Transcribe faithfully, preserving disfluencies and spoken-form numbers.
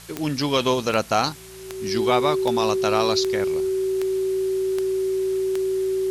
Un jugador dretà jugava com a lateral esquerre.